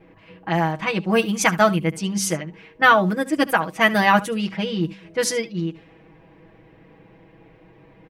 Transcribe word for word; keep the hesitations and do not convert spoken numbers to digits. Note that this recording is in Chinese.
呃，它也不会影响到你的精神。那我们的这个早餐呢，要注意可以就是以